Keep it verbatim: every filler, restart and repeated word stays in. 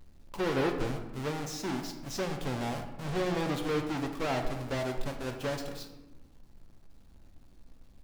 Court opened, the rain ceased, the sun came out, and Harry made his way through the crowd to the battered Temple of Justice.